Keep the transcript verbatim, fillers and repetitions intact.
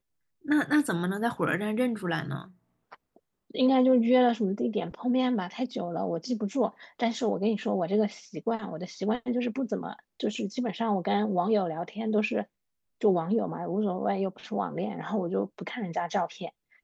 那那怎么能在火车站认出来呢？应该就约了什么地点碰面吧，太久了我记不住。但是我跟你说，我这个习惯，我的习惯就是不怎么，就是基本上我跟网友聊天都是就网友嘛，无所谓，又不是网恋，然后我就不看人家照片。